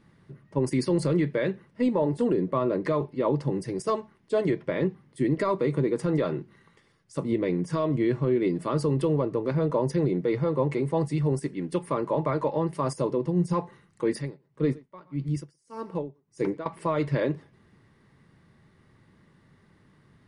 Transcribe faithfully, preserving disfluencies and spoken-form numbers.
同時送上月餅，希望中聯辦能夠有同情心，將月餅轉交俾佢哋嘅親人。十二名參與去年反送中運動嘅香港青年被香港警方指控涉嫌觸犯港版國安法，受到通緝。據稱，佢哋八月二十三號乘搭快艇